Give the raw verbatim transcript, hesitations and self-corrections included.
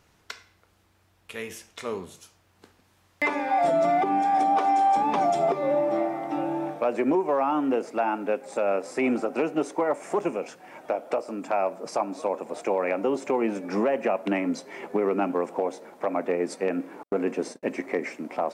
Case closed. As you move around this land, it uh, seems that there isn't a square foot of it that doesn't have some sort of a story. And those stories dredge up names we remember, of course, from our days in religious education class.